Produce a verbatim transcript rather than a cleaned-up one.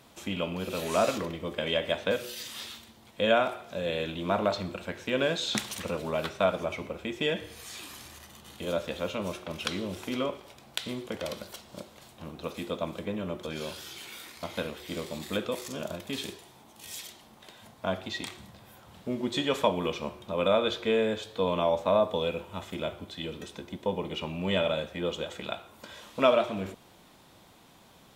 filo muy regular, lo único que había que hacer era eh, limar las imperfecciones, regularizar la superficie y gracias a eso hemos conseguido un filo impecable. En un trocito tan pequeño no he podido hacer el giro completo. Mira, aquí sí. Aquí sí. Un cuchillo fabuloso. La verdad es que es toda una gozada poder afilar cuchillos de este tipo porque son muy agradecidos de afilar. Un abrazo muy fuerte.